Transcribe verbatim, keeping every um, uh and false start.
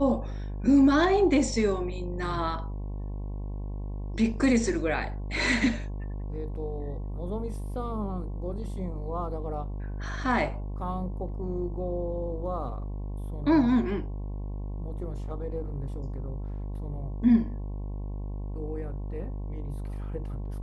そう、うまいんですよ、みんな。びっくりするぐらい。えっと、のぞみさんご自身は、だから、はい。韓国語は、そうんの、うんうん。もちろん喋れるんでしょうけど、その、うん。どうやって身につけられたんですか？